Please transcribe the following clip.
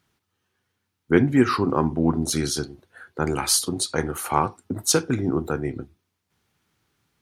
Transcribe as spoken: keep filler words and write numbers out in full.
Wenn wir schon am Bodensee sind, dann lasst uns eine Fahrt im Zeppelin unternehmen.